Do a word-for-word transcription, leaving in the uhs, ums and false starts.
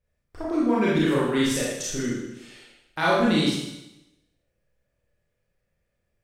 probably want a bit of a reset too. Albany